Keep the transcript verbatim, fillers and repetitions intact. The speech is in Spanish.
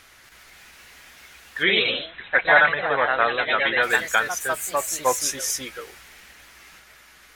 Green está claramente basado en la vida del gánster Bugsy Siegel.